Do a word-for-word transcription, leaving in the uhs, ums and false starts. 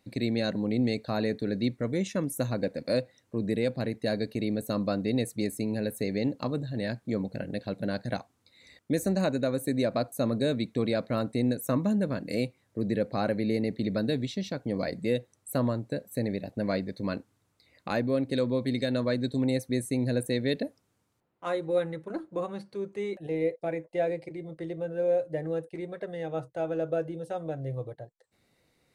කිරීමේ අරමුණින් මේ කාලය තුලදී ප්‍රවේශම් සහගතව රුධිරය පරිත්‍යාග කිරීම සම්බන්ධයෙන් එස් බී එස් සිංහල සේවයෙන් අවධානයක් යොමු කරන්න කල්පනා කරා. මේ සඳහා අද දවසේදී අපත් සමග වික්ටෝරියා ප්‍රාන්තයෙන් සම්බන්ධ වන්නේ රුධිර පාරවිලයනය පිළිබඳ විශේෂඥ වෛද්‍ය සමන්ත සෙනවිරත්න වෛද්‍යතුමන්. ආයුබෝවන් කියලා ඔබ පිළිගන්න වෛද්‍යතුමනි එස් බී එස් සිංහල සේවයට. ආයුබෝවන් නිපුණ, බොහොම ස්තුතියි ලේ පරිත්‍යාග කිරීම පිළිබඳව දැනුවත් කිරීමට මේ අවස්ථාව ලබා දීම සම්බන්ධයෙන් ඔබටත්.